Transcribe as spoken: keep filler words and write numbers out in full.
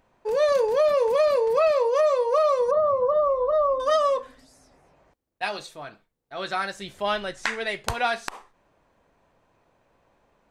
That was fun. That was honestly fun. Let's see where they put us.